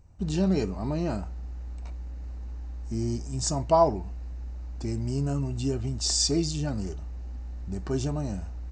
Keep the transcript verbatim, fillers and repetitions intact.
Rio de Janeiro, amanhã. E em São Paulo, termina no dia vinte e seis de janeiro, depois de amanhã.